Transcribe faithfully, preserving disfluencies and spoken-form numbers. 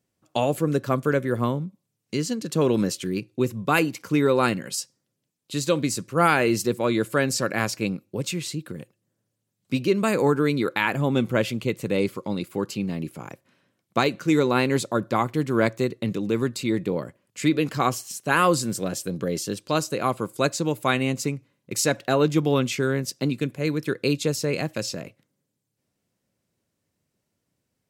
all from the comfort of your home, isn't a total mystery with Byte clear aligners. Just don't be surprised if all your friends start asking, what's your secret? Begin by ordering your at-home impression kit today for only fourteen ninety-five dollars. Byte clear aligners are doctor-directed and delivered to your door. Treatment costs thousands less than braces, plus they offer flexible financing, accept eligible insurance, and you can pay with your H S A F S A.